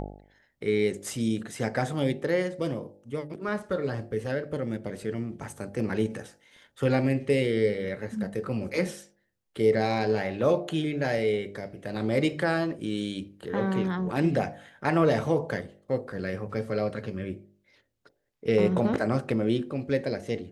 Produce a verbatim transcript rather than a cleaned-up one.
Eh, si, si acaso me vi tres, bueno, yo vi más, pero las empecé a ver, pero me parecieron bastante malitas. Solamente eh, rescaté como tres, que era la de Loki, la de Capitán American y creo que la Ah, ok. Wanda. Ah, no, la de Hawkeye. Hawkeye, la de Hawkeye fue la otra que me vi. Eh, Ajá. completa, no, que me vi completa la serie.